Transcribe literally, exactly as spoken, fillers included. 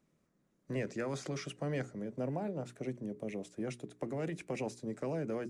Нет, я вас слышу с помехами. Это нормально? Скажите мне, пожалуйста. Я что-то... Поговорите, пожалуйста, Николай, давайте